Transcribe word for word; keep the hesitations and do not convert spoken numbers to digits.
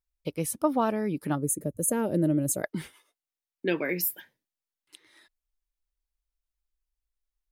take a sip of water. You can obviously cut this out, and then I'm going to start. No worries.